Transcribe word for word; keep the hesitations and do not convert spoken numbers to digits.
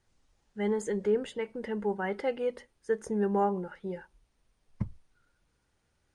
Wenn es in dem Schneckentempo weitergeht, sitzen wir morgen noch hier.